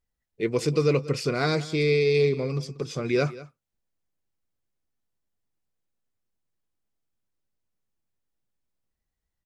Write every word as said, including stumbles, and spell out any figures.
eh, bocetos de los personajes, más o menos su personalidad.